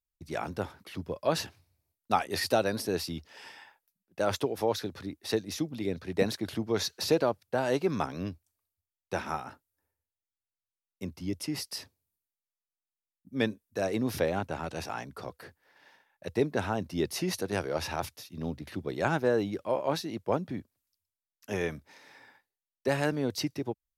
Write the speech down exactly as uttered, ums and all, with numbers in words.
i de andre klubber også. Nej, jeg skal starte et andet sted at sige, der er stor forskel på de, selv i Superligaen på de danske klubbers setup. Der er ikke mange, der har en diætist. Men der er endnu færre, der har deres egen kok. Af dem, der har en diætist, og det har vi også haft i nogle af de klubber, jeg har været i, og også i Brøndby, øh, der havde man jo tit det problem,